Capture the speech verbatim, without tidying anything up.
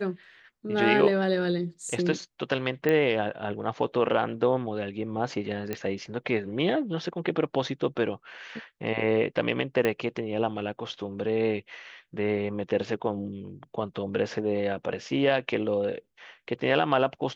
Y yo Vale, digo, vale, vale. esto Sí. es totalmente de a- alguna foto random o de alguien más y ella está diciendo que es mía, no sé con qué propósito, pero eh, también me enteré que tenía la mala costumbre de meterse con cuanto hombre se le aparecía, que lo de- que tenía la mala costumbre